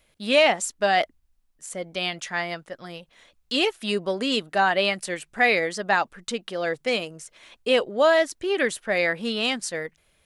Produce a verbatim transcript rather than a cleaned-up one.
Yes, but, said Dan triumphantly, if you believe God answers prayers about particular things, it was Peter's prayer he answered.